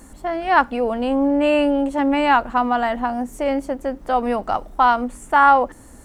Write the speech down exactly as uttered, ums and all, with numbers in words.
ฉันอยากอยู่นิ่งๆฉันไม่อยากทำอะไรทั้งสิ้นฉันจะจมอยู่กับความเศร้า